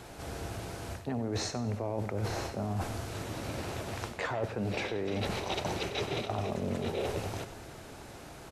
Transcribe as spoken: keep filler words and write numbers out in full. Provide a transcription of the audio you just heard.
And we were so involved with uh, carpentry, um,